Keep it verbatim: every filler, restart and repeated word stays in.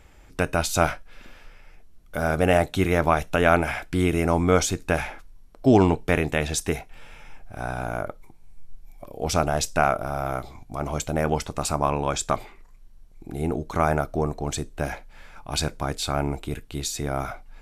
Tässä Venäjän kirjeenvaihtajan piiriin on myös sitten kuulunut perinteisesti ää, osa näistä ää, vanhoista neuvostotasavalloista, niin Ukraina kuin, kuin sitten Azerbaidžan, Kirgisia,